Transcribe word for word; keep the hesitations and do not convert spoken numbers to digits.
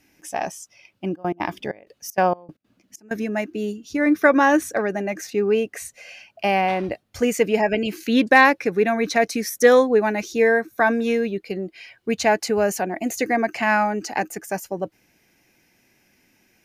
success in going after it. So some of you might be hearing from us over the next few weeks. And please, if you have any feedback, if we don't reach out to you still, we want to hear from you. You can reach out to us on our Instagram account at Successful the